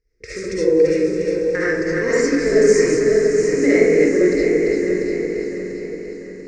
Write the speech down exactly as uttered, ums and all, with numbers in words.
and as he was